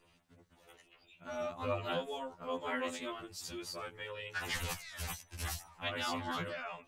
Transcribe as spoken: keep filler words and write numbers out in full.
Uh, on uh, the left, no more, no more running up and suicide melee. I now want down.